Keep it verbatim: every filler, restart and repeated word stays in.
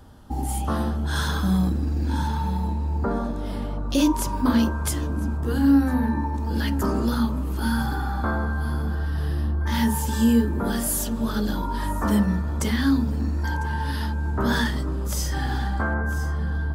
Um, it might burn like lava as you swallow them down, but